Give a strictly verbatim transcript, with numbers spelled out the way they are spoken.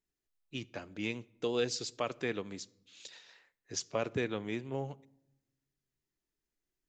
Y también todo eso es parte de lo mismo. Es parte de lo mismo